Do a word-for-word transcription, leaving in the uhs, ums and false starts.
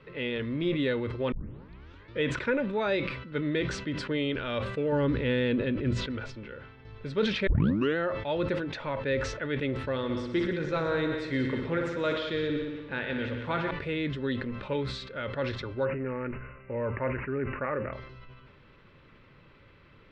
and media with one. It's kind of like the mix between a forum and an instant messenger. There's a bunch of channels, all with different topics, everything from speaker design to component selection, uh, and there's a project page where you can post uh, projects you're working on or projects you're really proud about.